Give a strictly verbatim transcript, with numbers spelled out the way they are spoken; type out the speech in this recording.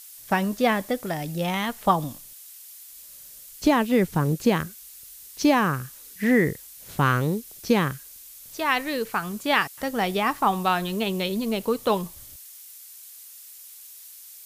Phản gia tức là giá phòng. Giả rư phản gia. Giả rư phản gia. Giả rư phản gia tức là giá phòng vào những ngày nghỉ, những ngày cuối tuần.